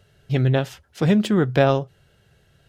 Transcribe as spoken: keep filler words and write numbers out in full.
him enough for him to rebel.